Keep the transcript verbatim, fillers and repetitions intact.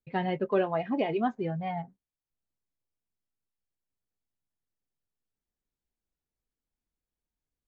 行かないところもやはりありますよね。